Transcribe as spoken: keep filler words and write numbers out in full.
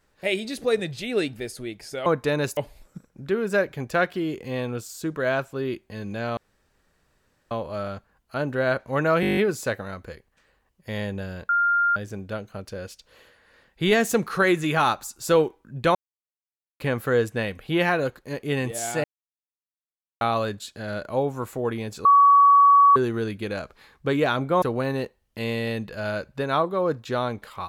Hey, he just played in the G League this week, so. Oh, Dennis. Oh. Dude was at Kentucky and was a super athlete, and now, oh, uh, undrafted, or no, he, he was a second round pick, and uh, he's in a dunk contest. He has some crazy hops, so don't him for his name. He had a an insane yeah. college, uh, over forty inch, really, really get up. But yeah, I'm going to win it, and uh, then I'll go with John Collins.